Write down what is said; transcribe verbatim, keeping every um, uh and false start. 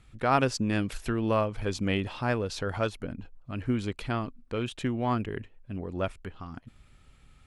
goddess nymph through love has made Hylas her husband, on whose account those two wandered and were left behind.